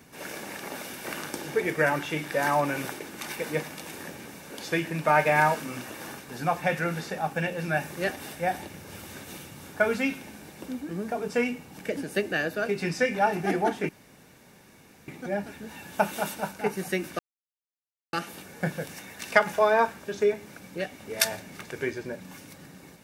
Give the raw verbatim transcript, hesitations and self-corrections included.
Put your ground sheet down and get your sleeping bag out, and there's enough headroom to sit up in it, isn't there? Yeah. Yeah. Cosy? Mm-hmm. Cup of tea? Kitchen sink there as well. Kitchen sink, yeah, you do your washing. Yeah. Kitchen sink, bath. Campfire, just here? Yeah. Yeah, it's the biz, isn't it?